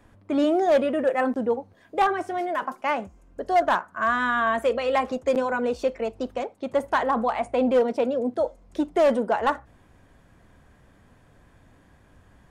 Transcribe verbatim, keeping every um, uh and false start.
Telinga dia duduk dalam tudung. Dah macam mana nak pakai? Betul tak? Ah, asyik baiklah kita ni orang Malaysia kreatif kan? Kita startlah buat extender macam ni untuk kita jugalah.